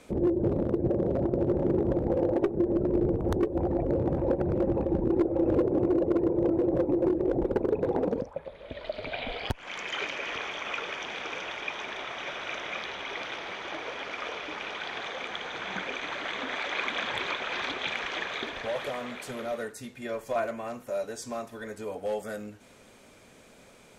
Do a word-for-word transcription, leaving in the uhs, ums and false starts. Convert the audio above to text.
Welcome to another T P O flight a month. Uh, this month we're going to do a woven